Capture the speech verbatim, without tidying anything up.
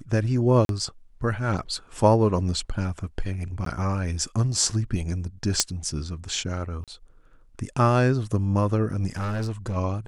that he was, perhaps, followed on this path of pain by eyes unsleeping in the distances of the shadows, the eyes of the Mother and the eyes of God,